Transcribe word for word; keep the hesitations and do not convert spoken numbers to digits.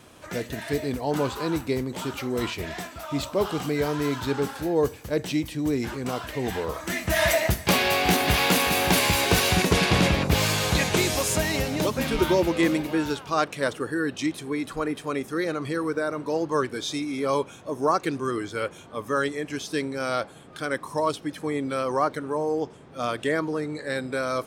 that can fit in almost any gaming situation. He spoke with me on the exhibit floor at G two E in October. Welcome to the Global Gaming Business Podcast. We're here at G two E twenty twenty-three, and I'm here with Adam Goldberg, the C E O of Rock and Brews, a, a very interesting uh, kind of cross between uh, rock and roll, uh, gambling, and uh,